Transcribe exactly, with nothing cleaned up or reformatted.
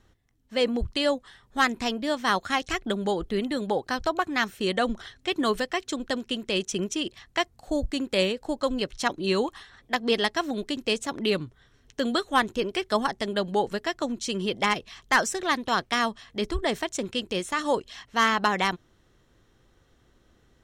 Về mục tiêu, hoàn thành đưa vào khai thác đồng bộ tuyến đường bộ cao tốc Bắc Nam phía Đông, kết nối với các trung tâm kinh tế chính trị, các khu kinh tế, khu công nghiệp trọng yếu, đặc biệt là các vùng kinh tế trọng điểm. Từng bước hoàn thiện kết cấu hạ tầng đồng bộ với các công trình hiện đại, tạo sức lan tỏa cao để thúc đẩy phát triển kinh tế xã hội và bảo đảm